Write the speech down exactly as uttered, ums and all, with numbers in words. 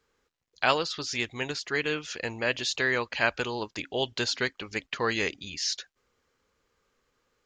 Alice was the administrative and magisterial capital of the old district of Victoria East.